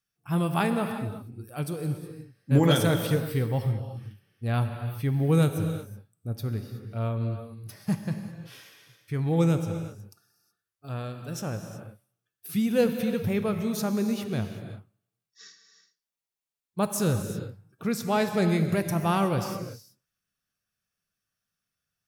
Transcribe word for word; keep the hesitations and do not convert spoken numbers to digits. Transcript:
haben wir Weihnachten. Also in äh, Monate. Ja, vier, vier Wochen. Ja, vier Monate. Natürlich. Ähm, vier Monate. Äh, deshalb. Viele, viele Pay-Per-Views haben wir nicht mehr. Matze, Chris Weidman gegen Brett Tavares.